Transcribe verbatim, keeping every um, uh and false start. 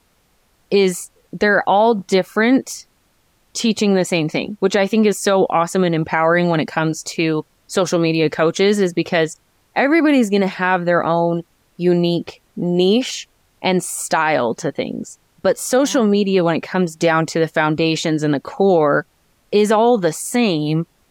is they're all different, teaching the same thing, which I think is so awesome and empowering when it comes to social media coaches, is because everybody's going to have their own unique niche and style to things. But social media, when it comes down to the foundations and the core, is all the same.